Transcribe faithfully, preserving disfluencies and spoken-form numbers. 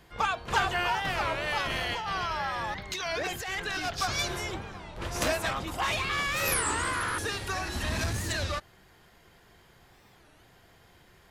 C'est la partie. C'est incroyable. C'est